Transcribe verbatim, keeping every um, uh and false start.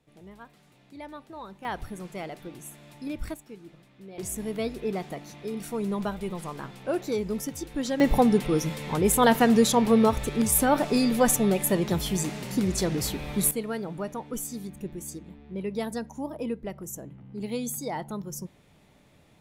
caméra, il a maintenant un cas à présenter à la police. Il est presque libre, mais elle se réveille et l'attaque, et ils font une embardée dans un arbre. Ok, donc ce type peut jamais prendre de pause. En laissant la femme de chambre morte, il sort et il voit son ex avec un fusil, qui lui tire dessus. Il s'éloigne en boitant aussi vite que possible, mais le gardien court et le plaque au sol. Il réussit à atteindre son...